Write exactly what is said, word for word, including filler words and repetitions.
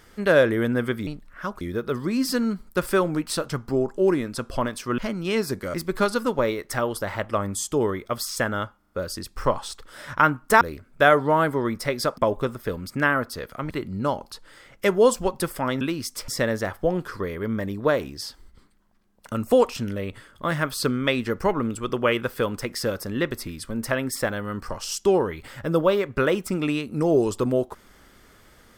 And earlier in the review, how can you that the reason the film reached such a broad audience upon its release ten years ago is because of the way it tells the headline story of Senna versus Prost. And doubtlessly, their rivalry takes up the bulk of the film's narrative. I mean, it not. It was what defined at least Senna's F one career in many ways. Unfortunately, I have some major problems with the way the film takes certain liberties when telling Senna and Prost's story, and the way it blatantly ignores the more